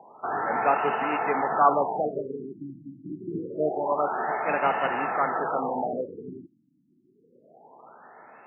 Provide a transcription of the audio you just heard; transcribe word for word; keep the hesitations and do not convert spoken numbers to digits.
जाते के मुकाबला चल रही है।